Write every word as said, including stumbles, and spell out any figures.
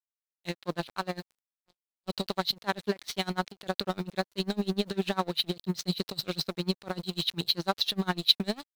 podaż, ale no to, to właśnie ta refleksja nad literaturą emigracyjną i niedojrzałość w jakimś sensie to, że sobie nie poradziliśmy i się zatrzymaliśmy,